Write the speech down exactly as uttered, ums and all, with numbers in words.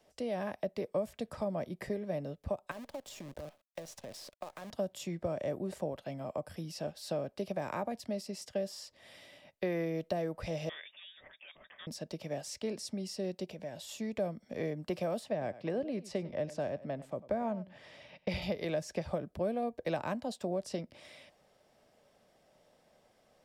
det er, at det ofte kommer i kølvandet på andre typer af stress og andre typer af udfordringer og kriser. Så det kan være arbejdsmæssig stress, øh, der jo kan have så det kan være skilsmisse, det kan være sygdom, øh, det kan også være glædelige ting, altså at man får børn, øh, eller skal holde bryllup, eller andre store ting.